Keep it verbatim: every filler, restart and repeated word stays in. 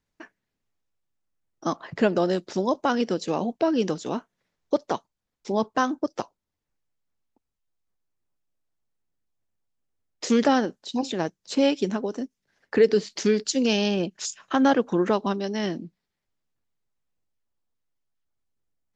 어, 그럼 너는 붕어빵이 더 좋아? 호빵이 더 좋아? 호떡. 붕어빵, 호떡. 둘 다 사실 나 최애긴 하거든? 그래도 둘 중에 하나를 고르라고 하면은